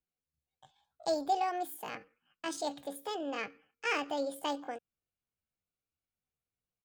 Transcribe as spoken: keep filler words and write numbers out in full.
Ejdilhom issa, għax jekk tistenna għada jista' jkun